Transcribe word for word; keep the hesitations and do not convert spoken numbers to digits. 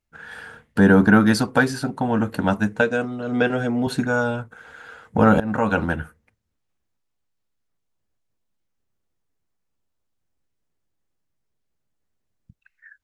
Pero creo que esos países son como los que más destacan, al menos en música, bueno, en rock al menos.